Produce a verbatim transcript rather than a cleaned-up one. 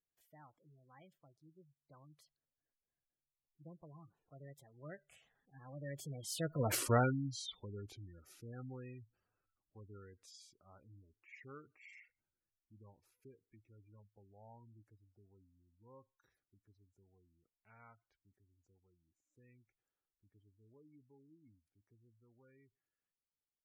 felt in your life like you just don't, you don't belong, whether it's at work, uh, whether it's in a circle of friends, whether it's in your family, whether it's uh, in your church. You don't fit because you don't belong because of the way you look, because of the way you act, because of the way you think, because of the way you believe, because of the way